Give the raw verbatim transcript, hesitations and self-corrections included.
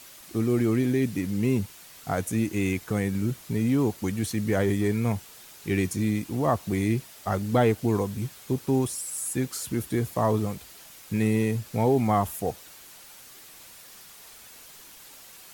olórí orílẹ̀-èdè míì àti èèkàn ìlú ni yóò péjú síbi ayẹyẹ náà. Ìrètí wà pé àgbá epo rọ̀bì tó tó six hundred fifty thousand ni wọ́n ó máa fọ̀.